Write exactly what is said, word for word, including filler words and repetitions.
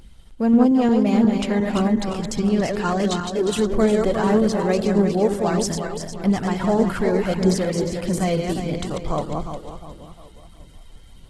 When one young man returned home to continue at college, it was reported that I was a regular wolf Larsen, and that my whole crew had deserted because I had beaten it to a pulp.